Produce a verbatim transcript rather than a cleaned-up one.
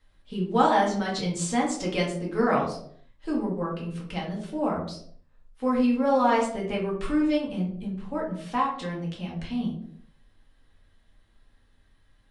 He was much incensed against the girls who were working for Kenneth Forbes, for he realized that they were proving an important factor in the campaign.